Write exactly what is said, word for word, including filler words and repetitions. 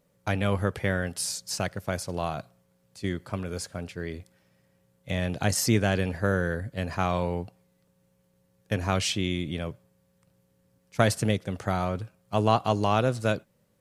I know her parents sacrificed a lot to come to this country, and I see that in her and how and how she, you know, tries to make them proud. A lot, a lot of that